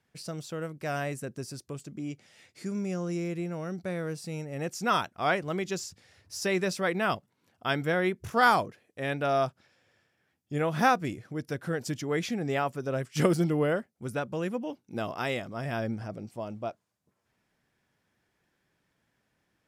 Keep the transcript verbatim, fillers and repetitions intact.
some sort of guise that this is supposed to be humiliating or embarrassing, and it's not. All right, let me just say this right now. I'm very proud and, uh, you know, happy with the current situation and the outfit that I've chosen to wear. Was that believable? No, I am. I am having fun, but